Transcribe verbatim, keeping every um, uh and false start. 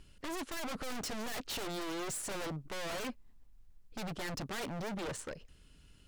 As if I were going to lecture you, you silly boy. He began to brighten dubiously.